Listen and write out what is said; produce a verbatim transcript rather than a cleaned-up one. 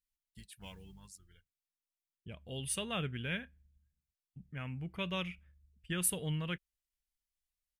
Hiç var olmazdı bile. Ya olsalar bile yani bu kadar piyasa onlara